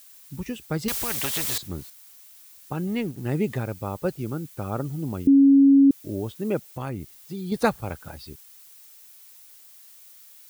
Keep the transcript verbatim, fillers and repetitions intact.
بہٕ چھُس پٔزی پٲٹھۍ دُژِتِس منٛز پننہِ نوِ گرٕ باپتھ یمن تارن ہُند مے اوس نہٕ مےٚ پے زِ ییٖژاہ فرق آسہِ۔